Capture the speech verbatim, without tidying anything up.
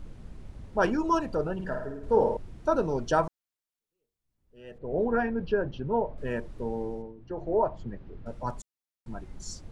まあ、ユーモニトは何かというと、ただの Java、えーと、オンラインジャッジの、えーと、情報を集めて、集まります。